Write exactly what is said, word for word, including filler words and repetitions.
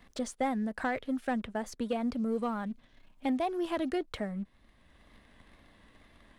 Just then the cart in front of us began to move on, and then we had a good turn.